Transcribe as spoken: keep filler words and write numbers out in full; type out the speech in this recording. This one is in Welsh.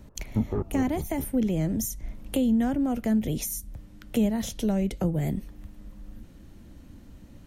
Gareth F Williams, Gaynor Morgan Rhys, Gerallt Lloyd Owen.